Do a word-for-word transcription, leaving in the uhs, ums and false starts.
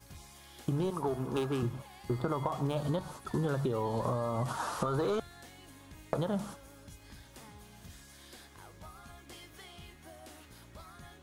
thì nên gồm những cái gì để cho nó gọn nhẹ nhất, cũng như là kiểu uh, nó dễ nhất ấy.